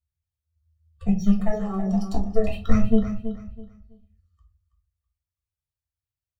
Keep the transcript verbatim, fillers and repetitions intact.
Какие каналы доступны в рекламе?